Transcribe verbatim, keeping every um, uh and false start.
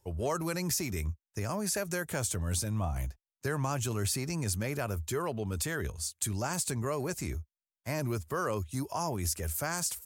Award-winning seating, they always have their customers in mind. Their modular seating is made out of durable materials to last and grow with you. And with Burrow, you always get fast,